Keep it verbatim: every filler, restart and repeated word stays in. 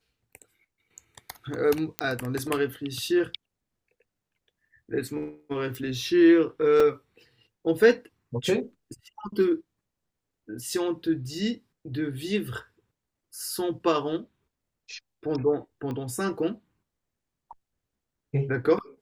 Euh, attends, laisse-moi réfléchir. Laisse-moi réfléchir. Euh, en fait, tu, Ok? si on te, si on te dit de vivre sans parents pendant, pendant cinq ans, Ok. d'accord?